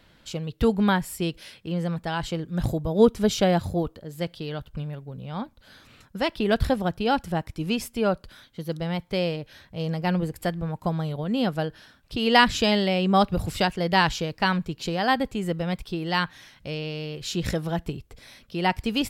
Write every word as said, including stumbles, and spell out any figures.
של מיתוג מעסיק, אם זה מטרה של מחוברות ושייכות, אז זה קהילות פנים ארגוניות. וקהילות חברתיות ואקטיביסטיות, שזה באמת, נגענו בזה קצת במקום העירוני, אבל קהילה של אימהות בחופשת לידה שהקמתי כשילדתי, זה באמת קהילה שהיא חברתית. קהילה אקטיביסטית,